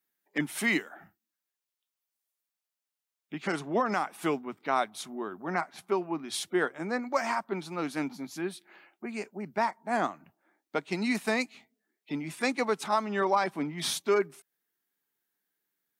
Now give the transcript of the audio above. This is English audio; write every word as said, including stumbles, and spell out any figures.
in fear. Because we're not filled with God's word. We're not filled with his Spirit. And then what happens in those instances? We get we back down. But can you think, can you think of a time in your life when you stood